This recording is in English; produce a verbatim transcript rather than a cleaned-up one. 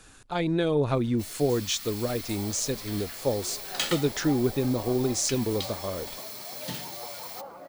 I know how you forged the writing, setting the false for the true within the holy symbol of the heart.